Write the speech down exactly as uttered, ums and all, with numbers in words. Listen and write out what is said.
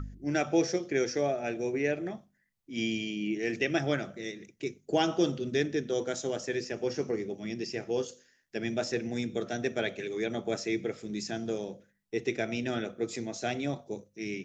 un apoyo, creo yo, al gobierno. Y el tema es, bueno, que, que cuán contundente en todo caso va a ser ese apoyo, porque como bien decías vos, también va a ser muy importante para que el gobierno pueda seguir profundizando este camino en los próximos años, y